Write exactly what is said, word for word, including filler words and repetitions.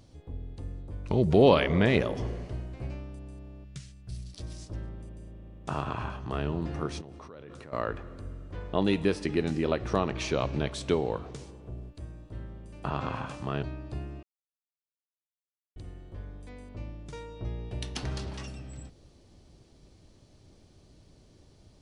Oh boy, mail. Ah, my own personal credit card. I'll need this to get in the electronics shop next door. Ah, my...